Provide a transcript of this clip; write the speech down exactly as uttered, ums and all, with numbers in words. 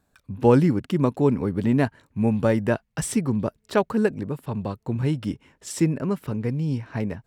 ꯕꯣꯂꯤꯋꯨꯗꯀꯤ ꯃꯀꯣꯟ ꯑꯣꯏꯕꯅꯤꯅ ꯃꯨꯝꯕꯥꯏꯗ ꯑꯁꯤꯒꯨꯝꯕ ꯆꯥꯎꯈꯠꯂꯛꯂꯤꯕ ꯐꯝꯕꯥꯛ ꯀꯨꯝꯍꯩꯒꯤ ꯁꯤꯟ ꯑꯃ ꯐꯪꯒꯅꯤ ꯍꯥꯏꯅ